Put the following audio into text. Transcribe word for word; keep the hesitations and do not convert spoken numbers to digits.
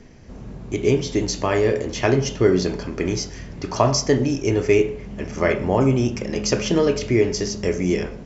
It aims to inspire and challenge tourism companies to constantly innovate and provide more unique and exceptional experiences every year.